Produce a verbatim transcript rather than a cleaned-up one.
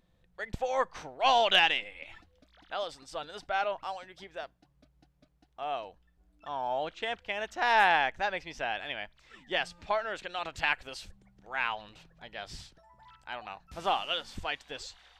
Ranked four, Crawl Daddy. Now listen, son, in this battle, I want you to keep that... Oh. Oh, champ can't attack. That makes me sad. Anyway. Yes, partners cannot attack this round, I guess. I don't know. Huzzah, let us fight this